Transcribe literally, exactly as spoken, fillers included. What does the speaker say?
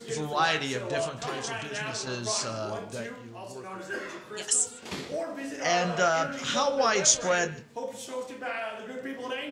variety of different types of businesses uh, that you work with. Yes. And uh, how widespread